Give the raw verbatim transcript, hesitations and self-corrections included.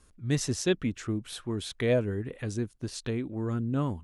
Mississippi troops were scattered as if the state were unknown.